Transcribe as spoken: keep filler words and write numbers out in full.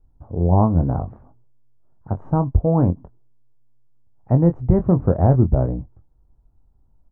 long enough. At some point, and it's different for everybody,